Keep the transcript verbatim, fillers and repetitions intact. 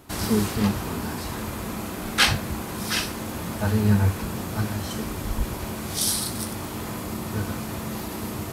Solution fondasi. Tarinya lagi fondasi.